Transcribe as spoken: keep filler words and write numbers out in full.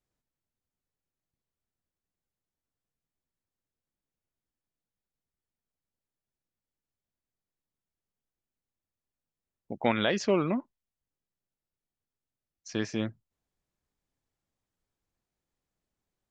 O con Lysol, ¿no? Sí, sí.